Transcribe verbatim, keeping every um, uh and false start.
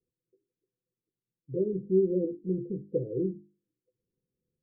Don't you want me to stay?